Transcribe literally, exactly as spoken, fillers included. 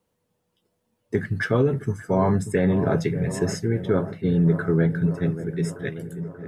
The controller performs any logic necessary to obtain the correct content for display.